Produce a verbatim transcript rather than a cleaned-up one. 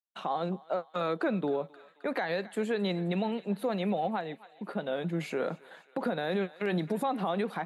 糖呃呃更多，因为感觉就是你柠檬你做柠檬的话，你不可能就是不可能就是你不放糖就还